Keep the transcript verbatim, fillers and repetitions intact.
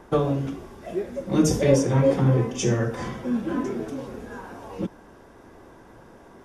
So, let's face it, I'm kind of a jerk.